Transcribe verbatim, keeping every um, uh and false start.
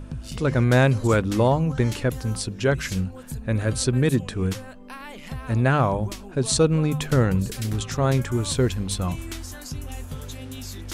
like a man who had long been kept in subjection and had submitted to it, and now had suddenly turned and was trying to assert himself.